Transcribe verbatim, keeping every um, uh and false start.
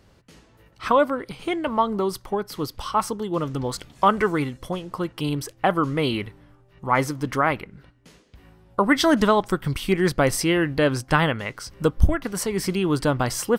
However, hidden among those ports was possibly one of the most underrated point-and-click games ever made, Rise of the Dragon. Originally developed for computers by Sierra Dev's Dynamix, the port to the Sega C D was done by Slift